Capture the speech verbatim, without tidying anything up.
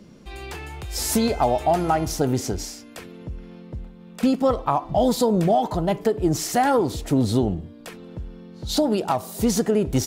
See our online services. People are also more connected in cells through Zoom. So we are physically distanced.